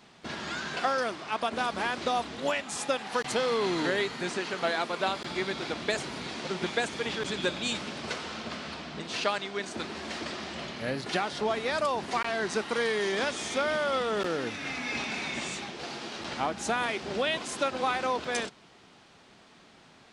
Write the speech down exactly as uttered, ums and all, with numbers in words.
Earl Abadam handoff. Winston for two. Great decision by Abadam to give it to the best, one of the best finishers in the league, in Shawnee Winston. As Joshua Yero fires a three. Yes, sir. Outside, Winston wide open.